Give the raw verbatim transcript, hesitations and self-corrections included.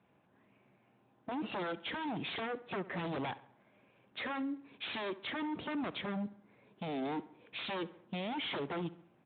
你写春雨书就可以了。春是春天的春，雨是雨水的雨。